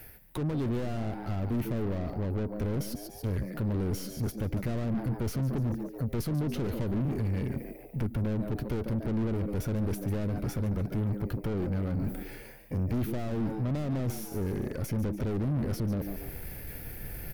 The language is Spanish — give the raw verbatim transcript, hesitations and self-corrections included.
cómo llegué a, a DeFi o a, o a web tres, eh, como les, les platicaba, empezó, un, empezó mucho de hobby, eh, de tener un poquito de tiempo libre, de empezar a investigar, empezar a invertir un poquito de dinero en, en DeFi, no nada más eh, haciendo trading, eso no,